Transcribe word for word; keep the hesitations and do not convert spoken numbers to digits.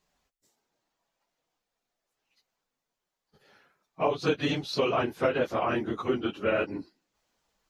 Außerdem soll ein Förderverein gegründet werden.